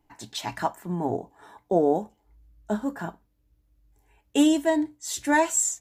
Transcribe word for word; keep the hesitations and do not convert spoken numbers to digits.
to check up for more, or a hookup. Even stress